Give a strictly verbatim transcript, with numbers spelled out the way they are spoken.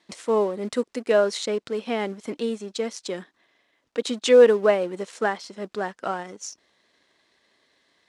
forward and took the girl's shapely hand with an easy gesture, but she drew it away with a flash of her black eyes.